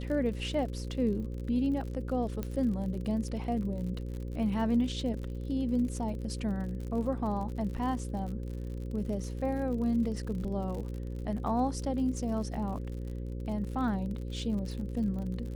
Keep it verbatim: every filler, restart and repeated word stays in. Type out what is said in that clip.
herd of ships, too, beating up the Gulf of Finland against a headwind, and having a ship heave in sight astern, overhaul, and pass them, with as fair a wind as could blow, and all studding sails out, and find she was from Finland.